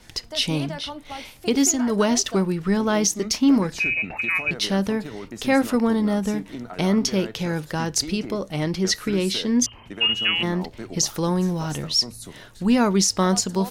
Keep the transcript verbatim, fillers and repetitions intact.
change. It is in the West where we realize the teamwork, each other, care for one another, and take care of God's people and His creations and His flowing waters. We are responsible